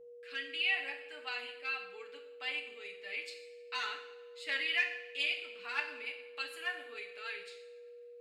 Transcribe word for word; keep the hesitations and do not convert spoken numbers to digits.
खंडीय रक्तवाहिका बुर्द पैघ होइत अछि आ शरीरक एक भाग में पसरल होइत अछि।